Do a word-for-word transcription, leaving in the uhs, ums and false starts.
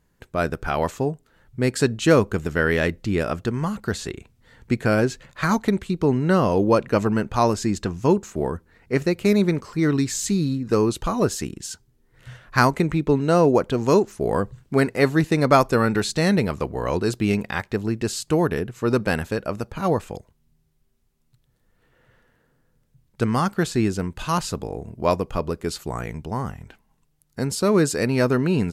by the powerful makes a joke of the very idea of democracy, because how can people know what government policies to vote for if they can't even clearly see those policies? How can people know what to vote for when everything about their understanding of the world is being actively distorted for the benefit of the powerful? Democracy is impossible while the public is flying blind, and so is any other means